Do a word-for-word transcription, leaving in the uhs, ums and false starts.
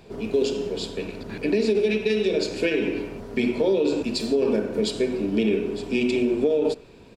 He goes on prospecting. And this is a very dangerous trade because it's more than prospecting minerals. It involves